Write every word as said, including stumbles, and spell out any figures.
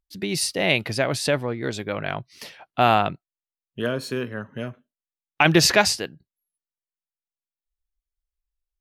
to be staying, because that was several years ago now. Um, yeah, I see it here. Yeah. I'm disgusted.